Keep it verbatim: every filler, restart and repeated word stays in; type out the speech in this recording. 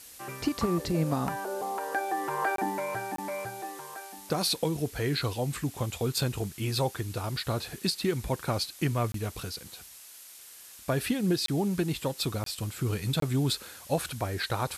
Titelthema: Das Europäische Raumflugkontrollzentrum E S O C in Darmstadt ist hier im Podcast immer wieder präsent. Bei vielen Missionen bin ich dort zu Gast und führe Interviews, oft bei Start